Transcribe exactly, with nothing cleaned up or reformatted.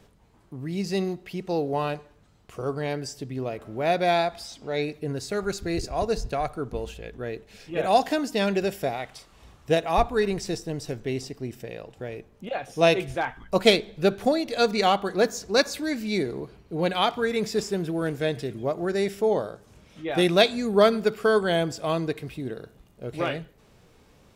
reason people want programs to be like web apps, right? In the server space, all this Docker bullshit, right? Yes. It all comes down to the fact that operating systems have basically failed, right? Yes, like, exactly. Okay, the point of the operate, let's, let's review when operating systems were invented, what were they for? Yeah. They let you run the programs on the computer, okay? Right.